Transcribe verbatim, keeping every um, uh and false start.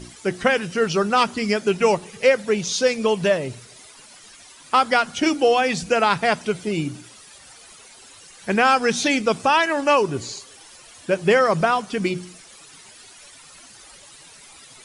The creditors are knocking at the door every single day. I've got two boys that I have to feed. And now I received the final notice that they're about to be